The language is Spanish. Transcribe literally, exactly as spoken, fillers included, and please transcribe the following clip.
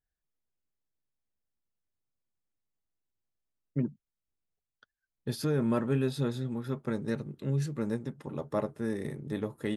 Mm. Esto de Marvel es a veces muy sorprender, muy sorprendente por la parte de, de los que